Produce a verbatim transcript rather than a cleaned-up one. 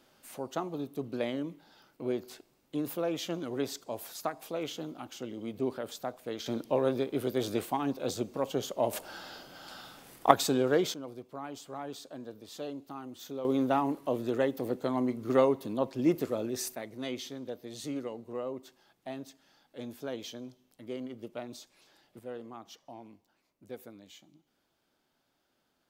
for somebody to blame with inflation, risk of stagflation. Actually, we do have stagflation already if it is defined as a process of acceleration of the price rise and at the same time slowing down of the rate of economic growth, not literally stagnation, that is zero growth and inflation. Again, it depends very much on definition.